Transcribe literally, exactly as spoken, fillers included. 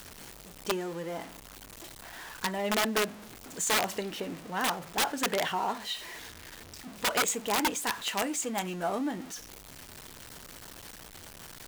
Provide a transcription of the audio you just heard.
deal with it. And I remember sort of thinking, wow, that was a bit harsh. But it's again, it's that choice in any moment.